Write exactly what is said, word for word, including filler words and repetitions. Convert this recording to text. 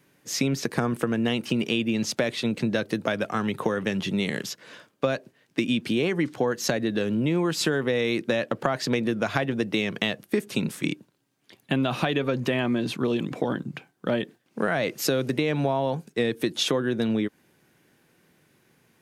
seems to come from a nineteen eighty inspection conducted by the Army Corps of Engineers. But the E P A report cited a newer survey that approximated the height of the dam at fifteen feet. And the height of a dam is really important, right? Right. So the dam wall, if it's shorter than we